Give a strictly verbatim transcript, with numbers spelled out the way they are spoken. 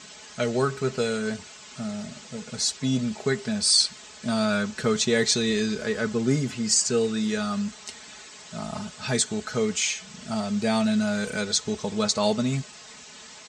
I worked with a uh, a speed and quickness uh, coach. He actually is, I, I believe he's still the um, uh, high school coach um, down in a, at a school called West Albany.